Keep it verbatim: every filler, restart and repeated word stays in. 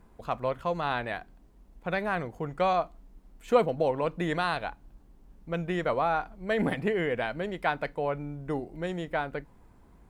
ขับรถเข้ามาเนี่ยพนักงานของคุณก็ช่วยผมโบกรถดีมากอ่ะมันดีแบบว่าไม่เหมือนที่อื่นอ่ะไม่มีการตะโกนดุไม่มีการตะ